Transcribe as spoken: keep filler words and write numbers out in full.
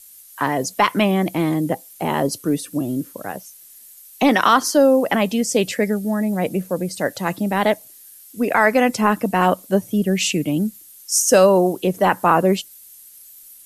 as Batman and as Bruce Wayne for us. And also, and I do say trigger warning right before we start talking about it, we are going to talk about the theater shooting. So if that bothers